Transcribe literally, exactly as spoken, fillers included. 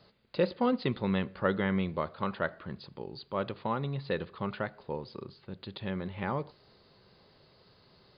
Test points implement programming by contract principles by defining a set of contract clauses that determine how a